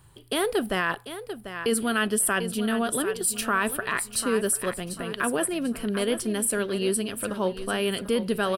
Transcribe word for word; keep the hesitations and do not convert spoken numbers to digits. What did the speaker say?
End of that end of that is when I decided, you know what, let me just try for act two this flipping thing. I wasn't even committed to necessarily using it for the whole play, and it did develop